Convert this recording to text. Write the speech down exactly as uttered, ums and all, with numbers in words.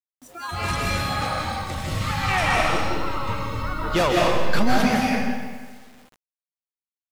Yo, come over here.